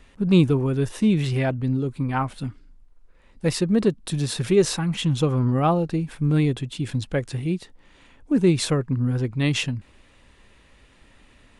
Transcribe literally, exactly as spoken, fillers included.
but neither were the thieves he had been looking after. They submitted to the severe sanctions of a morality familiar to Chief Inspector Heat with a certain resignation.